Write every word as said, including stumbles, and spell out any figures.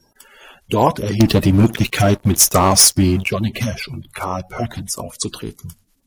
Dort erhielt er die Möglichkeit, mit Stars wie Johnny Cash und Carl Perkins aufzutreten.